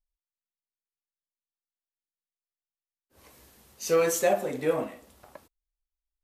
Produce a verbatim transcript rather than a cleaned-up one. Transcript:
So it's definitely doing it.